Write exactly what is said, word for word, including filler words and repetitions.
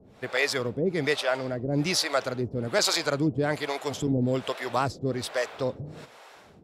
dei paesi europei che invece hanno una grandissima tradizione. Questo si traduce anche in un consumo molto più vasto rispetto